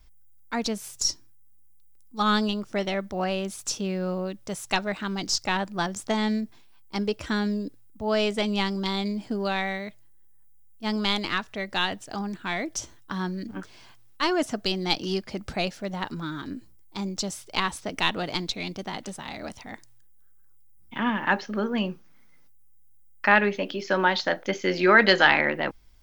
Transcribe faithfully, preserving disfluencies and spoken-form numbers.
are just longing for their boys to discover how much God loves them and become boys and young men who are young men after God's own heart. Um, I was hoping that you could pray for that mom and just ask that God would enter into that desire with her. Yeah, absolutely. God, we thank you so much that this is your desire, that